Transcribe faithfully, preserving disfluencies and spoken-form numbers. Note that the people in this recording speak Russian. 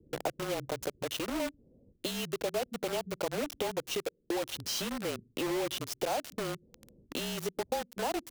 от него отдаться почему и доказать непонятно кому, что он вообще-то очень сильный и очень страшный, и за плохого сценария